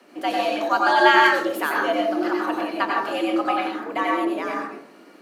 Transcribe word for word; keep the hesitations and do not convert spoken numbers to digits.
ใจเย็นควอเตอร์หน้าอีกสามเดือนต้องทำคอนเทนต์ต่างประเทศก็ไปหาผู้ได้ไม่ได้